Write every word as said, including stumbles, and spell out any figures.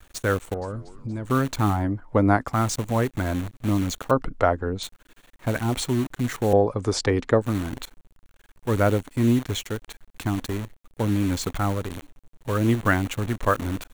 Therefore, never a time when that class of white men, known as carpetbaggers, had absolute control of the state government, or that of any district, county, or municipality, or any branch or department